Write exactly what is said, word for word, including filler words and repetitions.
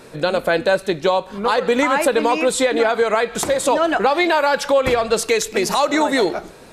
done a fantastic job. No, I believe it's I a democracy believe, and no, you have your right to say so. No, no. Raveena Rajkoli on this case, please. How do you view